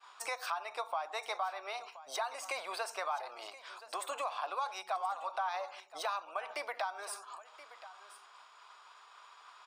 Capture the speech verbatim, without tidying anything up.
इसके खाने के फायदे के बारे में यानी इसके यूजेस के बारे में। दोस्तों, जो हलवा घी का वार होता है यह मल्टी विटामिन